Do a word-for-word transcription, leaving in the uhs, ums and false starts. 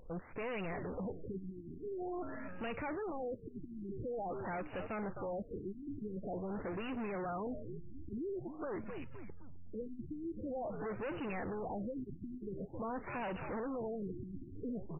I'm staring at it. My cousin always pull out couch that's on the floor for my cousin to leave me alone. He was hurt. When he was looking at me, I heard the small couch running around.